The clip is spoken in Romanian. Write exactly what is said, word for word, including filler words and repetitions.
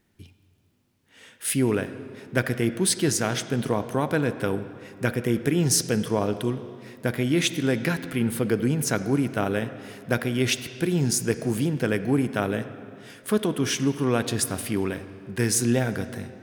Fiule, dacă te-ai pus chezaș pentru aproapele tău, dacă te-ai prins pentru altul, dacă ești legat prin făgăduința gurii tale, dacă ești prins de cuvintele gurii tale, fă totuși lucrul acesta, fiule, dezleagă-te